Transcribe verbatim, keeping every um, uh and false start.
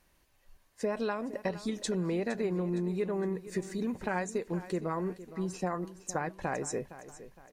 Ferland erhielt schon mehrere Nominierungen für Filmpreise und gewann bislang zwei Preise.